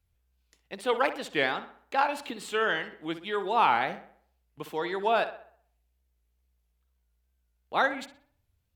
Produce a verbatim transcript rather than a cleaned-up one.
And so write this down. God is concerned with your why before your what. Why are you